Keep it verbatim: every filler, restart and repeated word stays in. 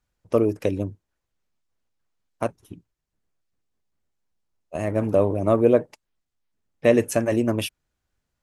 بطلوا يتكلموا. حتى هي جامدة أوي، يعني هو بيقول لك تالت سنة لينا مش